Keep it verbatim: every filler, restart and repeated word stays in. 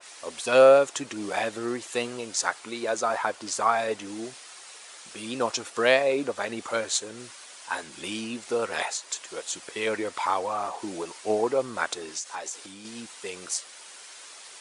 Observe to do everything exactly as I have desired you. Be not afraid of any person, and leave the rest to a superior power who will order matters as he thinks